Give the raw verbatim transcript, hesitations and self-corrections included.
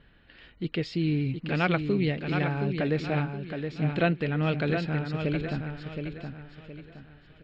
y que si y que ganar si la Zubia ganar y la, la alcaldesa, la alcaldesa entrante, la nueva alcaldesa socialista, socialista, socialista, socialista